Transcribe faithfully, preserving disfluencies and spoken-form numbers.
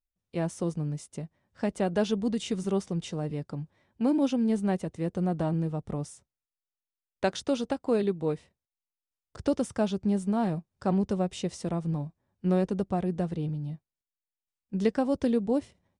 и осознанности, хотя даже будучи взрослым человеком, мы можем не знать ответа на данный вопрос. Так что же такое любовь? Кто-то скажет «не знаю», кому-то вообще все равно, но это до поры до времени. Для кого-то любовь